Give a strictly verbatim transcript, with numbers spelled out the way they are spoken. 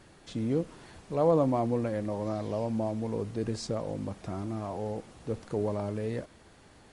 siiyo labada maamulna ay noqdaan laba maamul oo dirisa oo mataana oo dadka walaaleeya